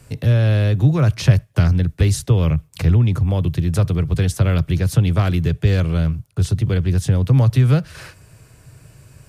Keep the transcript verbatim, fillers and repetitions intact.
eh, Google accetta nel Play Store, che è l'unico modo utilizzato per poter installare applicazioni valide per questo tipo di applicazioni automotive,